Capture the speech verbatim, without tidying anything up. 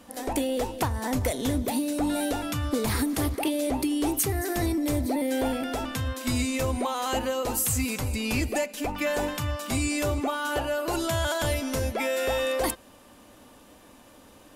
ते पागल भेले लहंगा के डिजाइन रे कियो मारो सिटी देख के कियो मारो लाइन गे।